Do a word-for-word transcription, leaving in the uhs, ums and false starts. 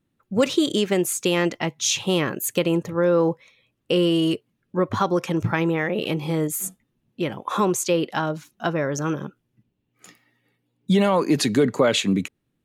would he even stand a chance getting through a Republican primary in his, you know, home state of, of Arizona? You know, it's a good question because